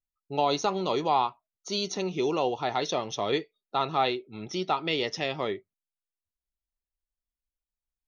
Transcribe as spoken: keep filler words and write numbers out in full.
外甥女話知青曉路係喺上水，但係唔知搭咩嘢車去。